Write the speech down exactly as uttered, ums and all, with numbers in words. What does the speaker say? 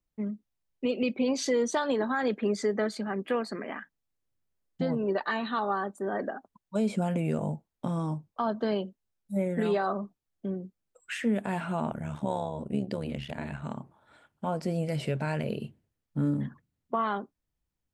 嗯，你你平时像你的话，你平时都喜欢做什么呀？就是我你的爱好啊之类的。我也喜欢旅游，嗯，哦，对，对，然后旅游，嗯，是爱好，然后运动也是爱好，然后最近在学芭蕾，嗯，哇，